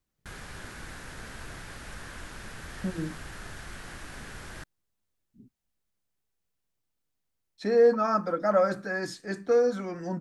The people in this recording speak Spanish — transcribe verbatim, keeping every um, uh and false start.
Mm. Sí, no, pero claro, este es, esto es un, un